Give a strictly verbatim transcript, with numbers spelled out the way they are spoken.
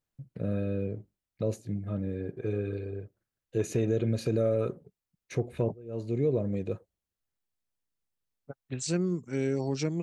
Ee, Nasıl diyeyim hani e, eseyleri mesela çok fazla yazdırıyorlar mıydı? Bizim e, hocamız